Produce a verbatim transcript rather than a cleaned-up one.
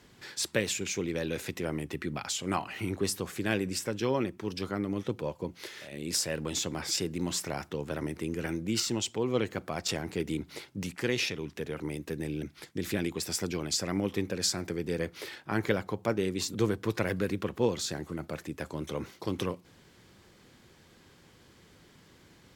spesso il suo livello è effettivamente più basso. No, in questo finale di stagione, pur giocando molto poco, eh, il serbo insomma si è dimostrato veramente in grandissimo spolvero e capace anche di, di crescere ulteriormente nel, nel finale di questa stagione. Sarà molto interessante vedere anche la Coppa Davis, dove potrebbe riproporsi anche una partita contro, contro